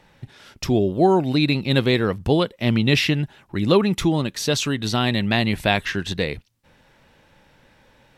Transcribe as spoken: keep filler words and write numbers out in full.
to a world-leading innovator of bullet, ammunition, reloading tool, and accessory design and manufacture today.